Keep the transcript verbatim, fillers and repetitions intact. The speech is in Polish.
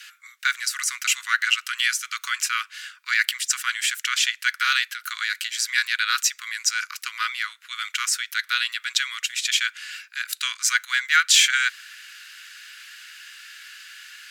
Pewnie zwrócą też uwagę, że to nie jest do końca o jakimś cofaniu się w czasie i tak dalej, tylko o jakiejś zmianie relacji pomiędzy atomami a upływem czasu i tak dalej. Nie będziemy oczywiście się w to zagłębiać.